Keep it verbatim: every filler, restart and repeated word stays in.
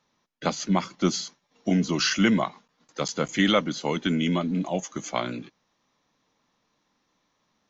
Das macht es umso schlimmer, dass der Fehler bis heute niemandem aufgefallen ist.